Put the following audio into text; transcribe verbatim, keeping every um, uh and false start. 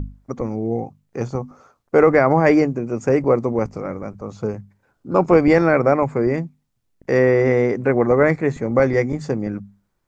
cuarto, no hubo eso, pero quedamos ahí entre tercer y cuarto puesto, la verdad. Entonces, no fue bien, la verdad, no fue bien. Eh, recuerdo que la inscripción valía quince mil.